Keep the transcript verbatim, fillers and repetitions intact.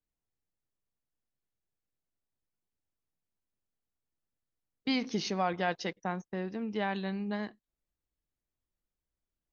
Bir kişi var gerçekten sevdim. Diğerlerine